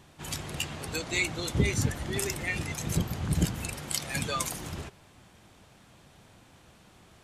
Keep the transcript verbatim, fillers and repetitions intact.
The day, those days have really ended, and um,